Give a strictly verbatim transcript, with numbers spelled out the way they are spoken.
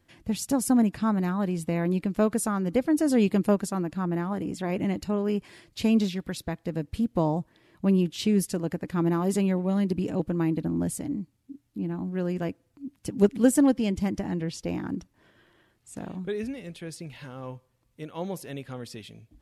there's still so many commonalities there, and you can focus on the differences or you can focus on the commonalities, right? And it totally changes your perspective of people when you choose to look at the commonalities and you're willing to be open-minded and listen, you know, really like to, with, listen with the intent to understand. So, but isn't it interesting how in almost any conversation,